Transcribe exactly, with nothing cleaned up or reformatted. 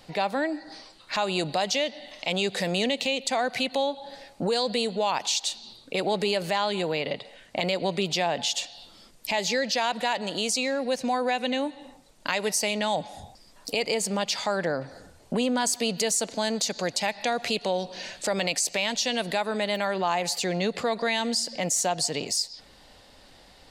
govern, how you budget, and you communicate to our people will be watched. It will be evaluated, and it will be judged. Has your job gotten easier with more revenue? I would say no. It is much harder. We must be disciplined to protect our people from an expansion of government in our lives through new programs and subsidies.